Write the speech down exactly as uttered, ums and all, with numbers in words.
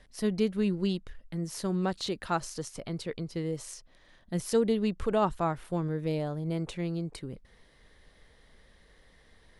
So did we weep, and so much it cost us to enter into this, and so did we put off our former veil in entering into it.